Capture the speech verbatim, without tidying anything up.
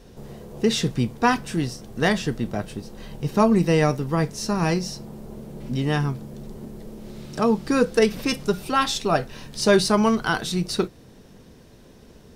This should be batteries. There should be batteries. If only they are the right size. You know how... Oh good, they fit the flashlight. So someone actually took